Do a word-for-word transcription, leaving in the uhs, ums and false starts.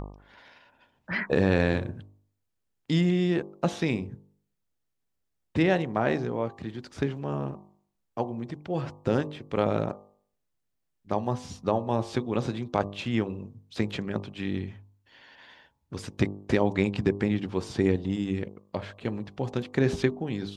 É, e, assim, ter animais eu acredito que seja uma, algo muito importante para dar uma, dar uma segurança de empatia, um sentimento de você ter, ter alguém que depende de você ali. Acho que é muito importante crescer com isso.